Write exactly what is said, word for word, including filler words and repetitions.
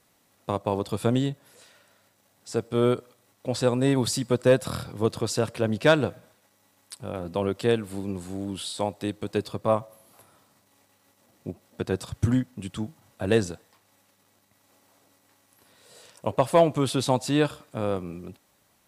par rapport à votre famille. Ça peut concerner aussi peut-être votre cercle amical, euh, dans lequel vous ne vous sentez peut-être pas, ou peut-être plus du tout, à l'aise. Alors parfois on peut se sentir euh,